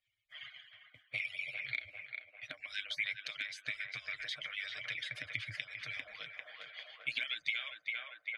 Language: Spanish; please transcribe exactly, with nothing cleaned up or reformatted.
Era uno de los directores de todo el desarrollo de la inteligencia artificial dentro de Google. Y claro, el tío, el tío, el tío...